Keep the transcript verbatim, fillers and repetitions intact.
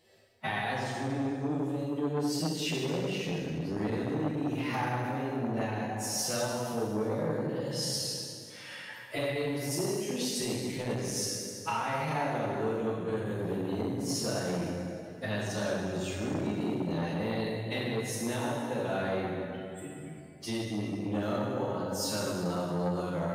As we move into a situation, really having that self-awareness. And it was interesting because I had a little bit of an insight as I was reading that, and, and it's not that I didn't know on some level that our